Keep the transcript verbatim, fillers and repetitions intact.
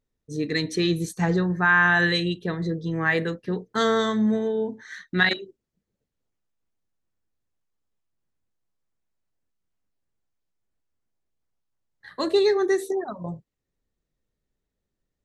de Grand Chase, Stardew Valley, que é um joguinho idle que eu amo, mas o que que aconteceu?